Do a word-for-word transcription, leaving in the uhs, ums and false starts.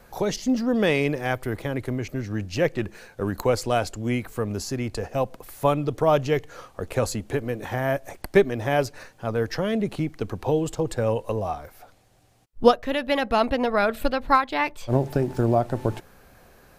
Questions remain after county commissioners rejected a request last week from the city to help fund the project. Our Kelsey Pittman, ha Pittman has how they're trying to keep the proposed hotel alive. What could have been a bump in the road for the project? I don't think they're locked up or